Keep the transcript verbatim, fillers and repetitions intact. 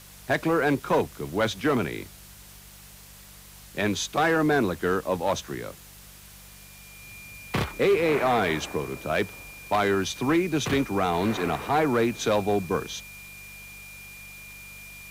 Heckler and Koch of West Germany, and Steyr-Mannlicher of Austria. A A I's prototype fires three distinct rounds in a high-rate salvo burst.